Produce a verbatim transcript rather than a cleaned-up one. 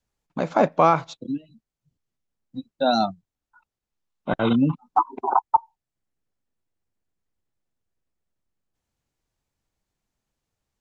Mas faz parte também. Tá, aí, né?